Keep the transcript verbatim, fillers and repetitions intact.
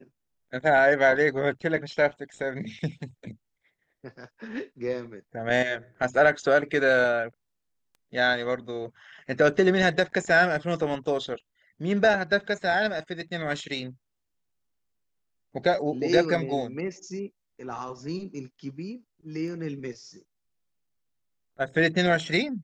لا عيب عليك، قلت لك مش هتعرف تكسبني. جامد. تمام، هسألك سؤال كده يعني برضو. انت قلت لي مين هداف كأس العالم ألفين وتمنتاشر، مين بقى هداف كأس العالم ألفين واتنين وعشرين؟ وكا... و- وجاب كام ليونيل جون؟ ميسي العظيم الكبير، ليونيل ميسي. ألفين واتنين وعشرين